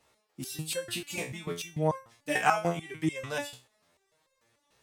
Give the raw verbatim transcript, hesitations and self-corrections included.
He said, church, you can't be what you want, that I want you to be unless